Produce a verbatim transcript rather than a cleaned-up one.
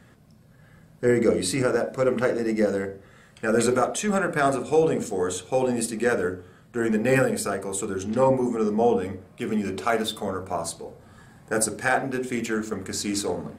There you go. You see how that put them tightly together. Now there's about two hundred pounds of holding force holding these together during the nailing cycle, so there's no movement of the molding, giving you the tightest corner possible. That's a patented feature from Cassis only.